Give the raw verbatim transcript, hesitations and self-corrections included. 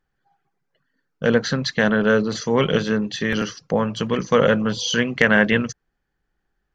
Elections Canada is the sole agency responsible for administering Canadian federal elections.